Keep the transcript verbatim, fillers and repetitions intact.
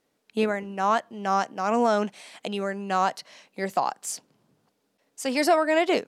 You are not, not, not alone, and you are not your thoughts. So here's what we're going to do.